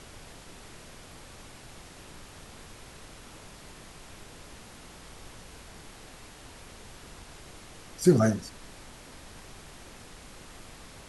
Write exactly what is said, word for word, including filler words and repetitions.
Silêncio.